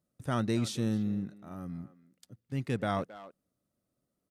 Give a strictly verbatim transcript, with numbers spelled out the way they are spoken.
foundation, um, think about